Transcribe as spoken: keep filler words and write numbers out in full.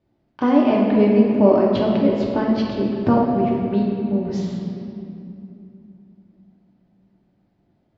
I am craving for a chocolate sponge cake topped with mint mousse